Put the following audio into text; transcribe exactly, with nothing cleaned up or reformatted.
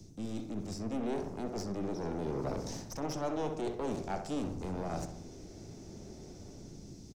y imprescindible, imprescindible con el medio rural. Estamos hablando de que hoy, aquí, en la